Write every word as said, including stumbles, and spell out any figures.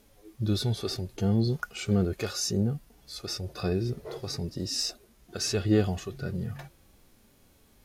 deux cent soixante-quinze chemin de Carsines, soixante-treize, trois cent dix à Serrières-en-Chautagne